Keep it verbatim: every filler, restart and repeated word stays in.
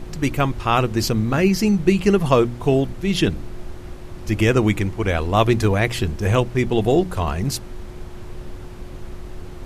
to become part of this amazing beacon of hope called Vision. Together we can put our love into action to help people of all kinds